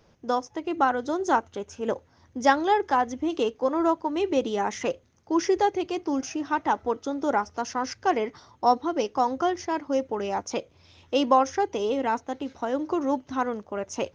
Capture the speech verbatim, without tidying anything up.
দশ থেকে বারো জন যাত্রী ছিল। জানলার কাঁচ ভেঙে কোনো রকমে বেরিয়ে আসে। কুশিতা থেকে তুলসীহাটা পর্যন্ত রাস্তা সংস্কারের অভাবে কঙ্কালসার হয়ে পড়ে আছে। এই বর্ষাতে রাস্তাটি ভয়ঙ্কর রূপ ধারণ করেছে।